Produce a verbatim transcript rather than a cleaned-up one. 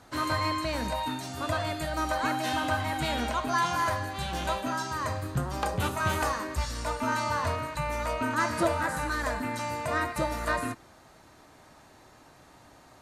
Mama Emil, Mama Emil, Mama Emil, Mama Emil. Nok lala, nok lala, nok lala, nok lala. Acung asmara, acung as.